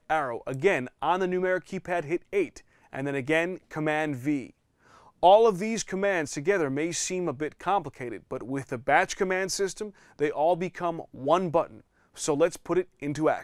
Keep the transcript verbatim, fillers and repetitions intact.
arrow. Again, on the numeric keypad, hit eight, and then again, Command V. All of these commands together may seem a bit complicated, but with the batch command system, they all become one button. So let's put it into action.